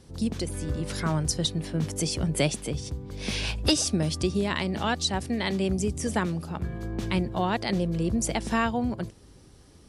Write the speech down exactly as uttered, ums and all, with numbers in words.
gibt es sie, die Frauen zwischen fünfzig und sechzig. Ich möchte hier einen Ort schaffen, an dem sie zusammenkommen. Ein Ort, an dem Lebenserfahrung und